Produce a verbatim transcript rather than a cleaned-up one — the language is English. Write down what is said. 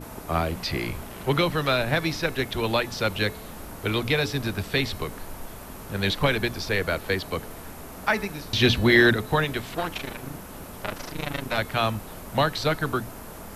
I T. We'll go from a heavy subject to a light subject, but it'll get us into the Facebook. And there's quite a bit to say about Facebook. I think this is just weird. According to Fortune, C N N dot com, Mark Zuckerberg